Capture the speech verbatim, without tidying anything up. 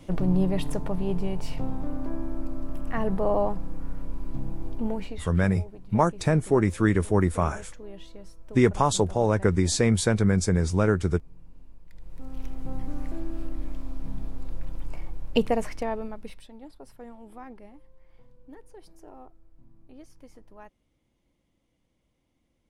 albo nie wiesz, co powiedzieć, albo musisz. For many, Mark ten forty-three to forty-five. The Apostle Paul echoed these same sentiments in his letter to the. I teraz chciałabym, abyś przeniosła swoją uwagę na coś, co jest w tej sytuacji.